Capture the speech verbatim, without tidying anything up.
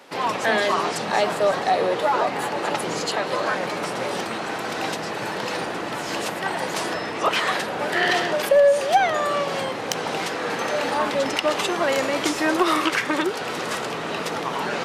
And I thought I would vlog for this channel. So yeah! I'm going to vlog Julia making through a vlog.